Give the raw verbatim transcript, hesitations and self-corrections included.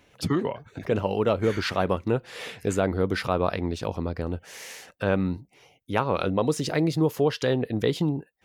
Ja, genau, oder Hörbeschreiber, ne? Wir sagen Hörbeschreiber eigentlich auch immer gerne. Ähm, ja, also man muss sich eigentlich nur vorstellen, in welchen